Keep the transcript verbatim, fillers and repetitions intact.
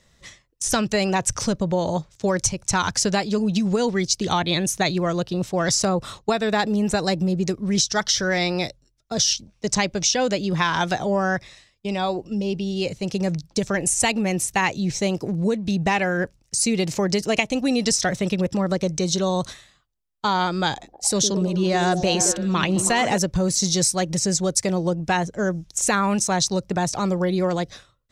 something that's clippable for TikTok so that you you will reach the audience that you are looking for. So whether that means that like maybe the restructuring a sh- the type of show that you have, or, you know, maybe thinking of different segments that you think would be better suited for, dig- like, I think we need to start thinking with more of like a digital um, social media based mindset, as opposed to just like, this is what's going to look best or sound slash look the best on the radio, or like